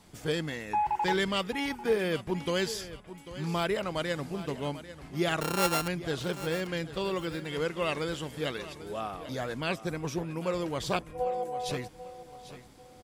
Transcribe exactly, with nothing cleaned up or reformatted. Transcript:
F M, telemadrid punto es, mariano mariano punto com y arroba mentes F M en todo lo que tiene que ver con las redes sociales. Wow. Y además tenemos un número de WhatsApp, seis